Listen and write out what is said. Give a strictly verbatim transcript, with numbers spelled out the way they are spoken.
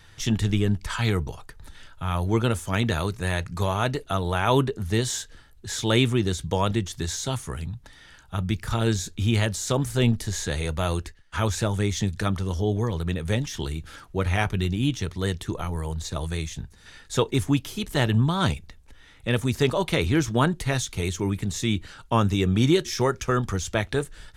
to the entire book. Uh, we're going to find out that God allowed this slavery, this bondage, this suffering, uh, because he had something to say about how salvation had come to the whole world. I mean, eventually, what happened in Egypt led to our own salvation. So if we keep that in mind, and if we think, okay, here's one test case where we can see on the immediate short-term perspective,